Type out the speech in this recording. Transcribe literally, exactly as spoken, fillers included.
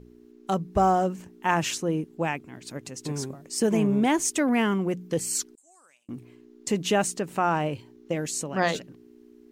above Ashley Wagner's artistic mm-hmm. score. So they mm-hmm. messed around with the scoring to justify their selection. Right.